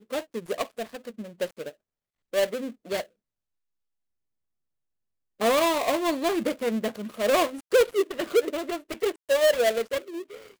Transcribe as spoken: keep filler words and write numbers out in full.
كات دي اكتر حاجه كانت منتشره. وبعدين يا اه اه والله ده كان ده كان خراب. كنت كل ما افتكر صوري ولا شكلي